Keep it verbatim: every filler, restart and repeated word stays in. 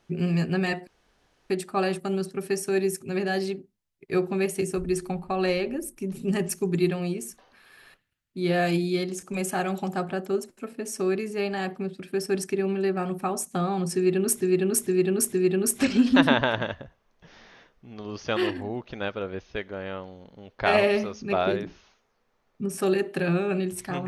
Na minha época de colégio, quando meus professores, na verdade, eu conversei sobre isso com colegas que, né, descobriram isso. E aí eles começaram a contar para todos os professores, e aí na época meus professores queriam me levar no Faustão, no Se Vira nos Se Vira nos Se Vira nos Se Vira nos trinta. No Luciano Huck, né, pra ver se você ganha um, um carro pros É, seus pais. naquele, no Soletrando, eles ficavam